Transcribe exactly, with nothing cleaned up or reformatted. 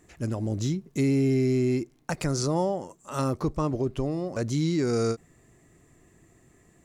la Normandie. Et à quinze ans, un copain breton a dit euh,